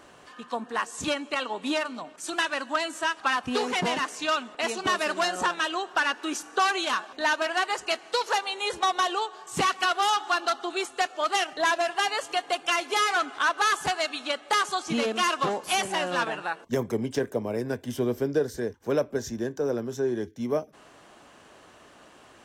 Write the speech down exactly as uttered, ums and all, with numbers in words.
y complaciente al gobierno. Es una vergüenza para Tiempo. tu generación. Tiempo, es una vergüenza, senadora. Malú, para tu historia. La verdad es que tu feminismo, Malú, se acabó cuando tuviste poder. La verdad es que te callaron a base de billetazos y Tiempo, de cargos. Esa senadora. es la verdad. Y aunque Michel Camarena quiso defenderse, fue la presidenta de la mesa directiva